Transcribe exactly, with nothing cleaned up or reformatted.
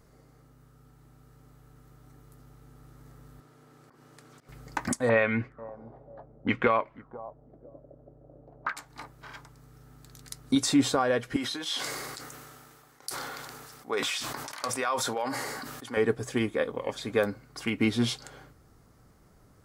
Um, you've got your two side edge pieces, which of the outer one is made up of three, obviously again three pieces.